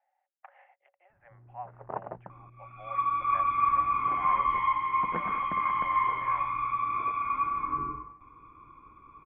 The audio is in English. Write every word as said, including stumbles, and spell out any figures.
It is impossible to avoid the messaging.